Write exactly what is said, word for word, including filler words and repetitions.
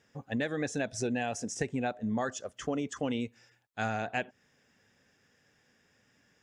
I never miss an episode now since taking it up in March of twenty twenty uh, at